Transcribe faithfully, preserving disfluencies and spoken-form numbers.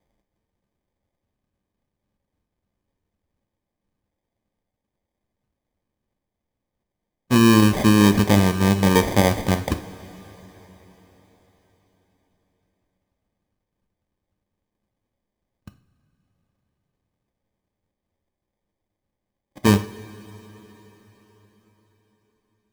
Sí, sí, eso también me lo gusta bastante. Sí.